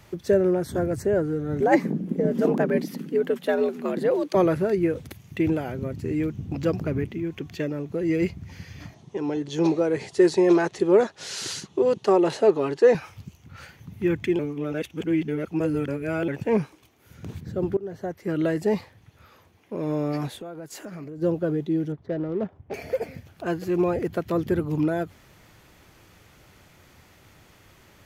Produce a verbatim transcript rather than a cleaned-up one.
YouTube च्यानलमा स्वागत छ हजुरहरुलाई। यो जम्का भेट युट्युब च्यानलको घर चाहिँ उ तल छ। यो टिन लगाएको घर चाहिँ यो जम्का भेट युट्युब च्यानलको यही यहाँ मैले जुम गरेर खिचेछु। यहाँ माथिबाट उ तल छ घर चाहिँ यो टिन चाहिँ सम्पूर्ण साथीहरुलाई चाहिँ स्वागत छ हाम्रो जम्का भेट युट्युब च्यानलमा। आज चाहिँ म यता तलतिर घुम्न